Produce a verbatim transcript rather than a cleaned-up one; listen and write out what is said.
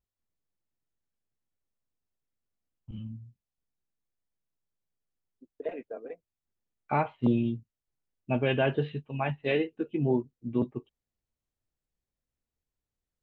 Hum. Série também? Ah, sim. Na verdade, eu assisto mais séries do que música. Do, do...